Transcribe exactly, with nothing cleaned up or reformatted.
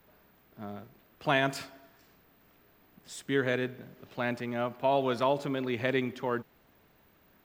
uh, plant, spearheaded the planting of. Paul was ultimately heading toward